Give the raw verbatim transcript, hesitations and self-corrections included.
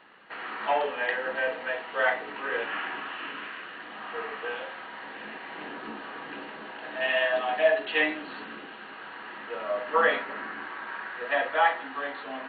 alternator, had to make track the bridge for a bit. And I had to change the brake. It had vacuum brakes on